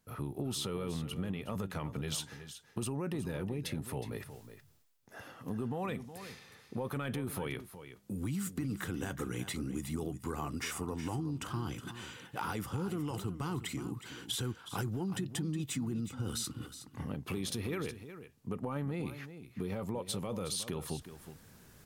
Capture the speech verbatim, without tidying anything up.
who also owned many other companies, was already there waiting for me. Well, good morning. What can I do for you? We've been collaborating with your branch for a long time. I've heard a lot about you, so I wanted to meet you in person. I'm pleased to hear it. But why me? We have lots of other skillful...